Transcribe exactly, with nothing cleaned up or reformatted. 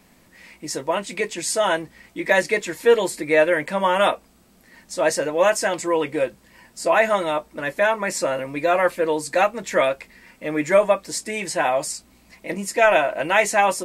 He said, why don't you get your son, you guys get your fiddles together and come on up. So I said, well, that sounds really good. So I hung up, and I found my son, and we got our fiddles, got in the truck, and we drove up to Steve's house. And he's got a, a nice house